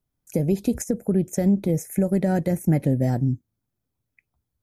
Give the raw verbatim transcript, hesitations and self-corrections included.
der wichtigste Produzent des Florida Death Metal werden.